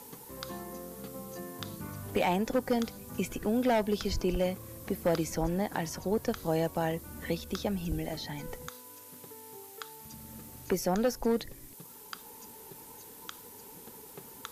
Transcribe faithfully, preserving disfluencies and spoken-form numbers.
Beeindruckend ist die unglaubliche Stille, bevor die Sonne als roter Feuerball richtig am Himmel erscheint. Besonders gut